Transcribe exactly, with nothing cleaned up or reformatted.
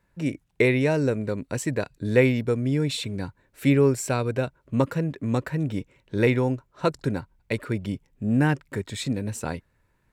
ꯒꯤ ꯑꯦꯔꯤꯌꯥ ꯂꯝꯗꯝ ꯑꯁꯤꯗ ꯂꯩꯔꯤꯕ ꯃꯤꯑꯣꯏꯁꯤꯡꯅ ꯐꯤꯔꯣꯜ ꯁꯥꯕꯗ ꯃꯈꯟ ꯃꯈꯟꯒꯤ ꯂꯩꯔꯣꯡ ꯍꯛꯇꯨꯅ ꯑꯩꯈꯣꯏꯒꯤ ꯅꯥꯠꯀ ꯆꯨꯁꯤꯟꯅꯅ ꯁꯥꯏ꯫